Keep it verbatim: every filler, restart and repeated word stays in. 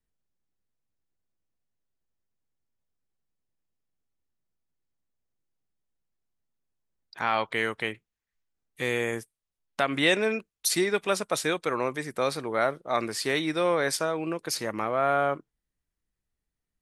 Ah, ok, ok. Eh, También en- sí he ido a Plaza Paseo, pero no he visitado ese lugar. A donde sí he ido es a uno que se llamaba